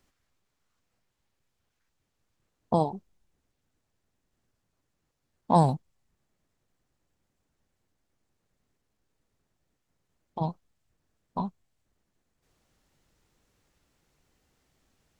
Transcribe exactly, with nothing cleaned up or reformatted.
어, 어, 어, 어.